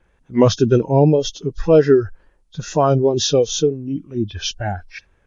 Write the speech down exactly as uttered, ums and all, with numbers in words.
It must have been almost a pleasure to find oneself so neatly dispatched.